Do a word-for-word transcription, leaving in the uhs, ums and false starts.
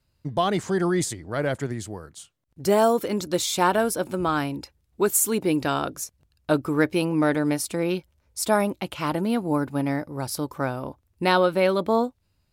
Bonnie Friederisi, right after these words. Delve into the shadows of the mind with Sleeping Dogs, a gripping murder mystery starring Academy Award winner Russell Crowe. Now available